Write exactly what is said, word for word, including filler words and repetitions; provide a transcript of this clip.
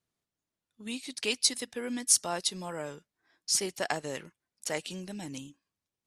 “We could get to the pyramid spire tomorrow,” said the other, taking the money.